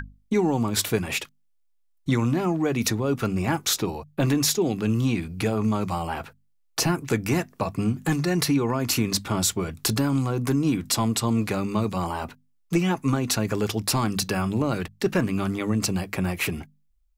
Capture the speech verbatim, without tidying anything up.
You're almost finished. You're now ready to open the App Store and install the new Go mobile app. Tap the Get button and enter your iTunes password to download the new TomTom Go mobile app. The app may take a little time to download, depending on your internet connection.